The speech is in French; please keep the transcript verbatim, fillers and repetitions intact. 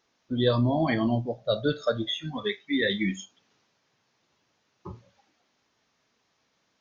particulièrement et en emporta deux traductions avec lui à Yuste.